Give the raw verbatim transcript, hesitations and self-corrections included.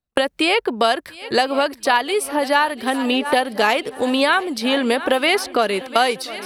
प्रत्येक वर्ष लगभग चालीस हजार घन मीटर गाइद उमियाम झील मे प्रवेश करैत अछि।